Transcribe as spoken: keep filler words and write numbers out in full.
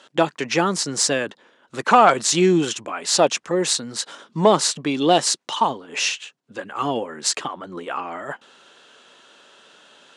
Doctor Johnson said, "The cards used by such persons must be less polished than ours commonly are."